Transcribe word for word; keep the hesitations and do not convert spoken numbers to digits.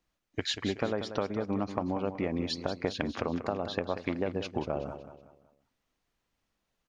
Explica la història d'una famosa pianista que s'enfronta a la seva filla descurada.